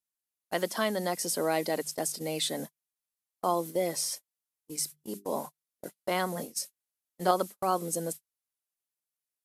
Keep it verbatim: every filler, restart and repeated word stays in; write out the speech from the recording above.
By the time the Nexus arrived at its destination, all this, these people, their families, and all the problems in the